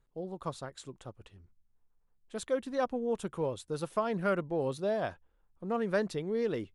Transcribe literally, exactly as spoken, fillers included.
All the Cossacks looked up at him. "Just go to the upper watercourse. There's a fine herd of boars there. I'm not inventing, really.